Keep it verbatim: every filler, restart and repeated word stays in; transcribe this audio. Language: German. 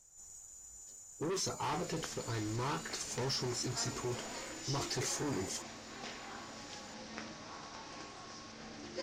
Rose arbeitet für ein Marktforschungsinstitut und macht Telefonumfragen.